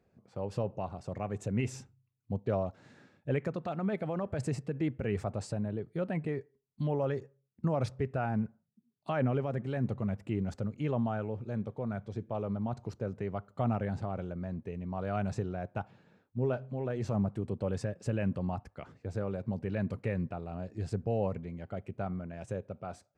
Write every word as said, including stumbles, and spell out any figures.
Se on, se on paha, se on ravitsemis. Mut joo. Eli tota, no meikä voi nopeasti sitten debriefata sen, eli jotenkin mulla oli nuoresta pitäen, aina oli jotenkin lentokoneet kiinnostanut, ilmailu, lentokoneet tosi paljon, me matkusteltiin, vaikka Kanarian saarelle mentiin, niin mä olin aina silleen, että mulle, mulle isoimmat jutut oli se, se lentomatka, ja se oli, että me oltiin lentokentällä, ja se boarding ja kaikki tämmöinen, ja se, että pääsi